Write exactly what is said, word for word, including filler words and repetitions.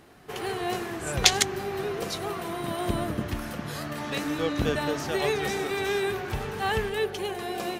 Evet. dört F P S adresi.